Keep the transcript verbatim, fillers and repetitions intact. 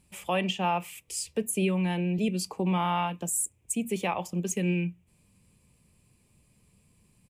Freundschaft, Beziehungen, Liebeskummer, das zieht sich ja auch so ein bisschen